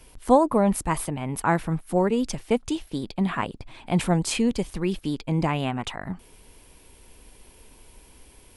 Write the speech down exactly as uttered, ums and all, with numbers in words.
Full-grown specimens are from forty to fifty feet in height and from two to three feet in diameter.